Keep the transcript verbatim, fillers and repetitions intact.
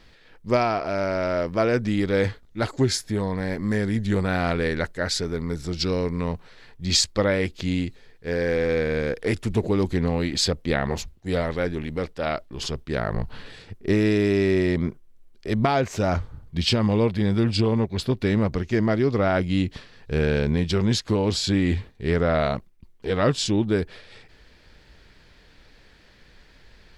va, uh, vale a dire la questione meridionale, la cassa del mezzogiorno, gli sprechi eh, e tutto quello che noi sappiamo. Qui a Radio Libertà lo sappiamo. E, e balza, diciamo, all'ordine del giorno questo tema perché Mario Draghi eh, nei giorni scorsi era, era al sud e